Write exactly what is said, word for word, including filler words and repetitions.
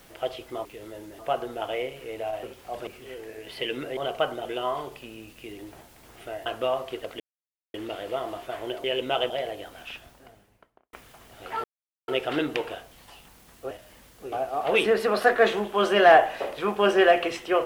Pratiquement même pas de marée. Et là, en fait, c'est le, on n'a pas de marée blanc qui, qui est enfin, un bord qui est appelé le marais bas. Enfin, on a, il y a le marais vrai à la Garnache. On est quand même bocain. Ouais. Oui. Ah, oui. C'est, c'est pour ça que je vous posais la, je vous posais la question.